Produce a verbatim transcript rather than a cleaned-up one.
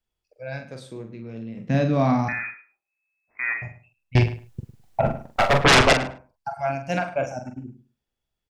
Veramente assurdi quelli. Tedo a la quarantena ha presa di